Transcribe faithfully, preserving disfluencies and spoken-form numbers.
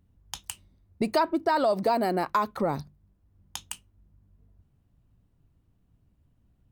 The capital of Ghana na Accra.